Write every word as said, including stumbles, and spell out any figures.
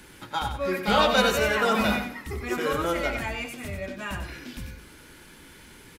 Ah, no, pero se le nota. Pero se ¿cómo se le agradece de verdad?